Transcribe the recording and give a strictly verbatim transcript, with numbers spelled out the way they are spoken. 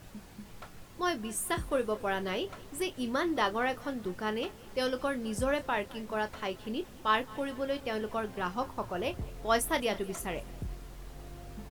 মই বিশ্বাস কৰিব পৰা নাই যে ইমান ডাঙৰ এখন দোকানে তেওঁলোকৰ নিজৰে পাৰ্কিং কৰা ঠাইখিনিত পাৰ্ক কৰিবলৈ তেওঁলোকৰ গ্ৰাহকসকলে পইচা দিয়াটো বিচাৰে।